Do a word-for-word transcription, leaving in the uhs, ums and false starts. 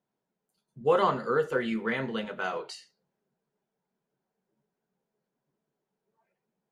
What on earth are you rambling about?